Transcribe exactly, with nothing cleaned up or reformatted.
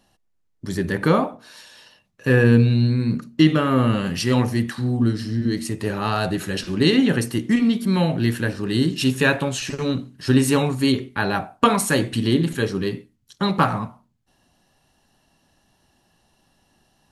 Vous êtes d'accord? Euh, et ben, j'ai enlevé tout le jus, et cetera, des flageolets. Il restait uniquement les flageolets. J'ai fait attention, je les ai enlevés à la pince à épiler, les flageolets, un par un.